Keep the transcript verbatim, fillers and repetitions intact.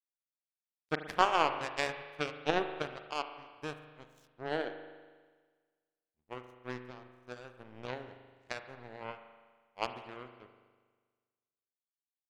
to come and to open up this scroll. Verse three, John says, and no heaven or on the earth